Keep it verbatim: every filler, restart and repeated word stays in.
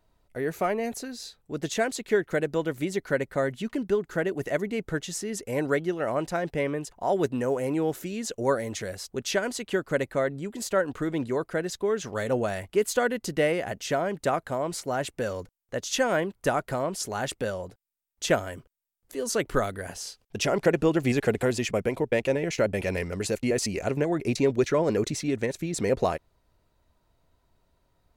Are your finances? With the Chime Secured Credit Builder Visa Credit Card, you can build credit with everyday purchases and regular on-time payments, all with no annual fees or interest. With Chime Secured Credit Card, you can start improving your credit scores right away. Get started today at chime.com slash build. That's chime.com slash build. Chime. Feels like progress. The Chime Credit Builder Visa Credit Card is issued by Bancorp Bank N A or Stride Bank N A. Members F D I C. Out-of-network A T M withdrawal and O T C advance fees may apply.